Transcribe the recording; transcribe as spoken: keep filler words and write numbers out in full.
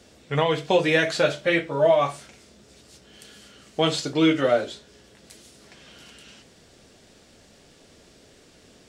You can always pull the excess paper off once the glue dries.